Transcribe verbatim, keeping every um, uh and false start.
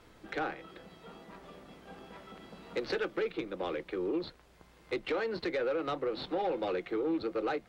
kind. Instead of breaking the molecules, it joins together a number of small molecules of the light